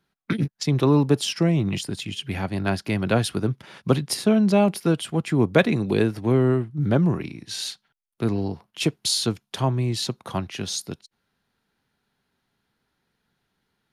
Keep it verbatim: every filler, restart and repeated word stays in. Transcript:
Seemed a little bit strange that you should be having a nice game of dice with him, but it turns out that what you were betting with were memories. Little chips of Tommy's subconscious that